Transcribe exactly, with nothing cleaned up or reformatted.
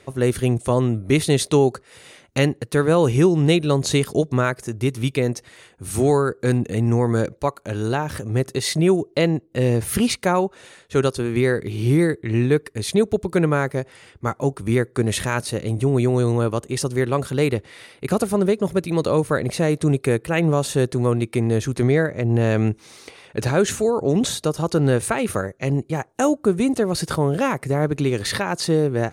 aflevering van Business Talk. En terwijl heel Nederland zich opmaakt dit weekend voor een enorme pak laag met sneeuw en uh, vrieskou, zodat we weer heerlijk sneeuwpoppen kunnen maken, maar ook weer kunnen schaatsen. En jongen, jongen, jongen, wat is dat weer lang geleden. Ik had er van de week nog met iemand over en ik zei toen ik uh, klein was, uh, toen woonde ik in uh, Zoetermeer en um, het huis voor ons, dat had een uh, vijver. En ja, elke winter was het gewoon raak. Daar heb ik leren schaatsen. We